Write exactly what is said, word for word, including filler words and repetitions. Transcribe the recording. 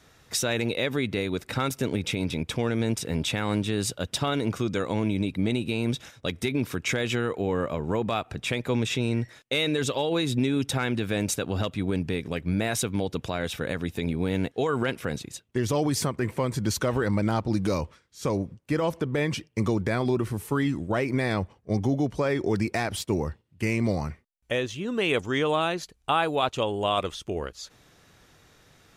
Exciting every day with constantly changing tournaments and challenges. A ton include their own unique mini games like digging for treasure or a robot Pachinko machine. And there's always new timed events that will help you win big, like massive multipliers for everything you win or rent frenzies. There's always something fun to discover in Monopoly Go. So get off the bench and go download it for free right now on Google Play or the App Store. Game on. As you may have realized, I watch a lot of sports.